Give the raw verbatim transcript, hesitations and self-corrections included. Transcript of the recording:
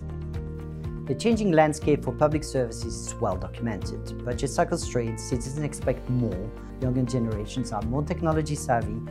The changing landscape for public services is well documented. Budget cycles strained, citizens expect more, younger generations are more technology savvy,